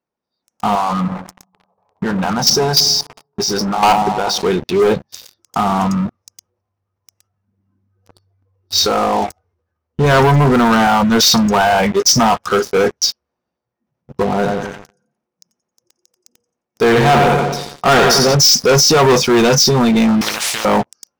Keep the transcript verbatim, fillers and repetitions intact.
um, your nemesis. This is not the best way to do it. Um, so, yeah, we're moving around. There's some lag. It's not perfect, but there you have it. Alright, so that's that's Diablo three. That's the only game I'm going to show.